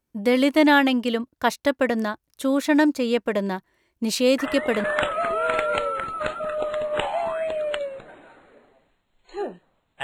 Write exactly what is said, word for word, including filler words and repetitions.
ദളിതനാണെങ്കിലും കഷ്ടപ്പെടുന്ന, ചൂഷണം ചെയ്യപ്പെടുന്ന, നിഷേധിക്കപ്പെടുന്ന